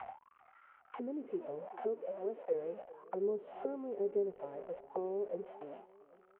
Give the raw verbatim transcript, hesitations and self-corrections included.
To many people, Hope and Westbury are most firmly identified with Paul and Steve.